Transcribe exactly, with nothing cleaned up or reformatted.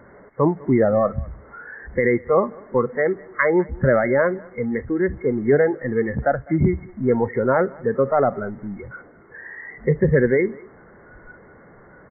Som cuidadors. Per això, portem anys treballant en mesures que milloren el benestar físic i emocional de tota la plantilla. Este servei